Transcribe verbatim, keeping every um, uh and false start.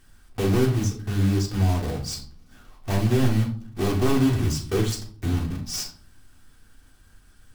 over his earliest models. On them were boarded his first beams.